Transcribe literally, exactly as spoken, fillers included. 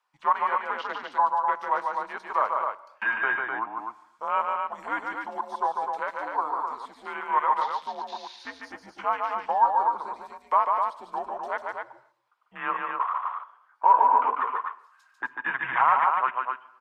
Johnny, uh, appreciate you going congratulations yesterday. Uh, we heard your thoughts on the tackle, or as you've heard everyone else's thoughts, things have changed tomorrow, or is anything but just a normal tackle? Yeah, yeah. Oh, it'd be hard to